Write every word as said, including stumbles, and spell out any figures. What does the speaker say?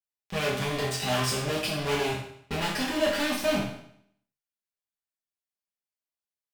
Their abundant plans of making money, you're not going to do that kind of thing.